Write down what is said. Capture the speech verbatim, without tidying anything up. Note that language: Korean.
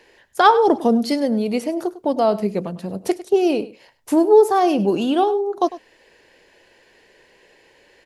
싸움으로 번지는 일이 생각보다 되게 많잖아. 특히 부부 사이 뭐 이런